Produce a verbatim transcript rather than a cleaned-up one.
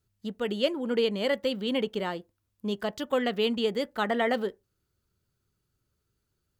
இப்படி ஏன் உன்னுடைய நேரத்தை வீணடிக்கிறாய்? நீ கற்றுக்கொள்ள வேண்டியது கடலளவு.